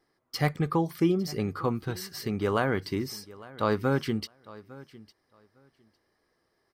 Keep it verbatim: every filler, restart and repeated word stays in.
Technical themes encompass singularities, divergent